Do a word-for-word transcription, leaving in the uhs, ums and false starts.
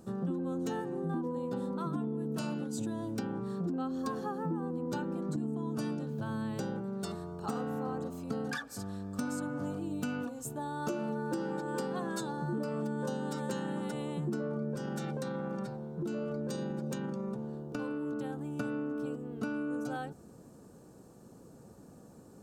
noble and lovely, a heart without no strength, a heart running back into twofold and divine. Power for the fuse, constantly is thine. Oh, Delian King, whose life